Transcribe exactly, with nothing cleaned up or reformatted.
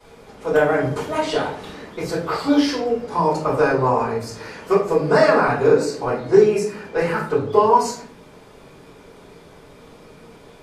for their own pleasure. It's a crucial part of their lives. For, for male adders, like these, they have to bask